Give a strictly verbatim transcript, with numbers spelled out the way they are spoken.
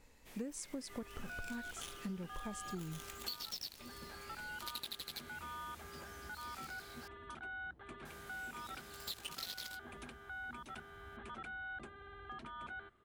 This was what perplexed and oppressed me.